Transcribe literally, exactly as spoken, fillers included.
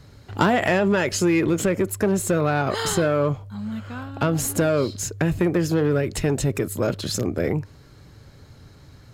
I am actually. It looks like it's going to sell out. So oh my God. I'm stoked. I think there's maybe like ten tickets left or something.